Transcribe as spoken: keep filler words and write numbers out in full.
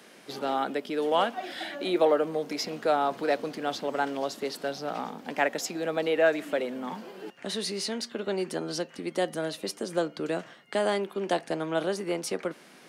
d'aquí d'Olot i valorem moltíssim que poder continuar celebrant les festes, eh, encara que sigui d'una manera diferent, no? Associacions que organitzen les activitats de les festes d'Altura cada any contacten amb la residència per